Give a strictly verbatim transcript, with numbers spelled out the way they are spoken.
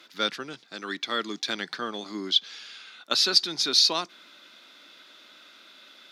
veteran and a retired lieutenant colonel whose assistance is sought.